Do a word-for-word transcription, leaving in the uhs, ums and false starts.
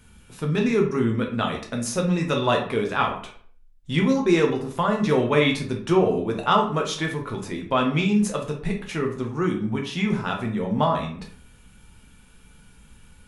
familiar room at night and suddenly the light goes out. You will be able to find your way to the door without much difficulty by means of the picture of the room which you have in your mind.